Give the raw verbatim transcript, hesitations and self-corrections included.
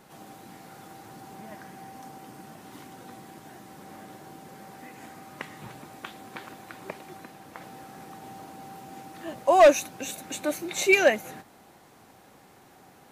О, что, что, что случилось?